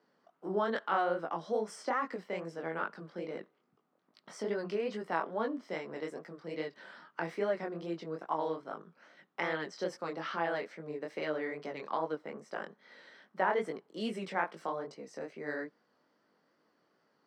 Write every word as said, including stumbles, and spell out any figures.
one of a whole stack of things that are not completed. So to engage with that one thing that isn't completed, I feel like I'm engaging with all of them. And it's just going to highlight for me the failure in getting all the things done. That is an easy trap to fall into. So if you're